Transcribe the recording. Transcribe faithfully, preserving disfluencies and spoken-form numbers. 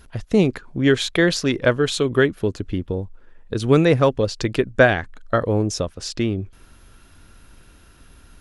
I think we are scarcely ever so grateful to people as when they help us to get back our own self-esteem.